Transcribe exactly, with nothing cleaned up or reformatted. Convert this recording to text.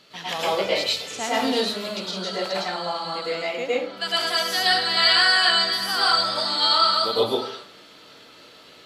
Havalı geçti. Sen özünün ikinci defa canlanma demekti. Baba bu